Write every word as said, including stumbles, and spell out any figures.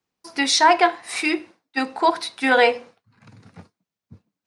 de chagres fut de courte durée.